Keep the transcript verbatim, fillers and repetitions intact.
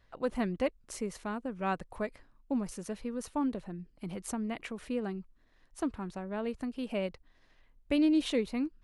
With him, Dick, says father, rather quick, almost as if he was fond of him, and had some natural feeling. Sometimes I really think he had. Been any shooting?